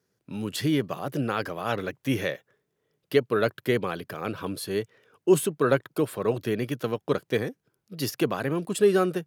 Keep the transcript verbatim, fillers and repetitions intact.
مجھے یہ بات ناگوار لگتی ہے کہ پروڈکٹ کے مالکان ہم سے اس پروڈکٹ کو فروغ دینے کی توقع رکھتے ہیں جس کے بارے میں ہم کچھ نہیں جانتے۔